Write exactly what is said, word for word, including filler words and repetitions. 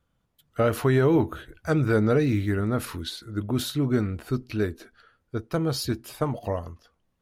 Ɣef waya akk, amdan ara yegren afus deg uslugen n tutlayt d tamasit tameqqrant.